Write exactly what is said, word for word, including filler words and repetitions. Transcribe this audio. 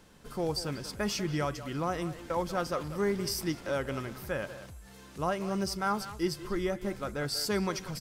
Of course, um, especially with the R G B lighting, it also has that really sleek ergonomic fit. Lighting on this mouse is pretty epic, like there is so much custom